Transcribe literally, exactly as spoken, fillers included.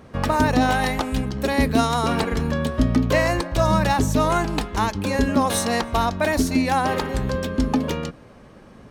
Para entregar el corazón a quien lo sepa apreciar.